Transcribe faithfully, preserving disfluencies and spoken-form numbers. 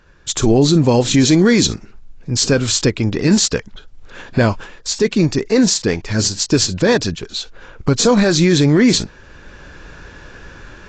Tools involves using reason instead of sticking to instinct. Now, sticking to instinct has its disadvantages, but so has using reason.